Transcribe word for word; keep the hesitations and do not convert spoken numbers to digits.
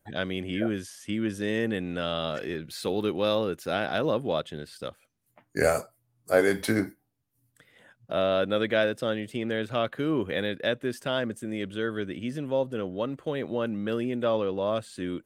I mean, he yeah. was he was in and uh, it sold it well. It's I, I love watching his stuff. Yeah, I did too. Uh, another guy that's on your team there is Haku, and it, at this time, it's in the Observer that he's involved in a one point one million dollar lawsuit